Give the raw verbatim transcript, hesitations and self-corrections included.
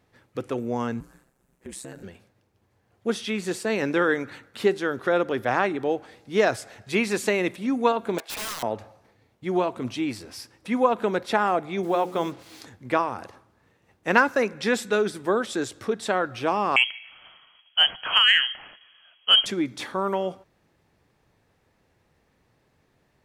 but the one who sent me. What's Jesus saying? Their kids are incredibly valuable. Yes, Jesus is saying if you welcome a child, you welcome Jesus. If you welcome a child, you welcome God. And I think just those verses puts our job to eternal